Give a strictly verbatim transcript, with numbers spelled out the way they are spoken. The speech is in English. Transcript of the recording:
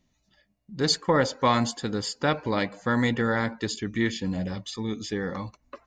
This corresponds to the step-like Fermi-Dirac distribution at absolute zero.